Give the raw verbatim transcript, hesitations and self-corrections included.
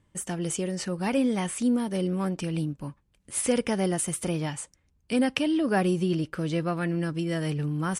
establecieron su hogar en la cima del monte Olimpo, cerca de las estrellas. En aquel lugar idílico llevaban una vida de lo más